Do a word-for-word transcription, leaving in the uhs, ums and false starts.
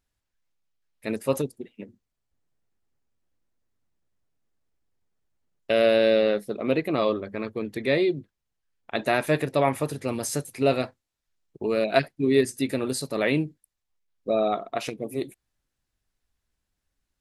كانت فترة كورونا. آه في الامريكان هقول لك انا كنت جايب. انت فاكر طبعا فترة لما السات اتلغى واكت واي اس تي كانوا لسه طالعين. فعشان كان في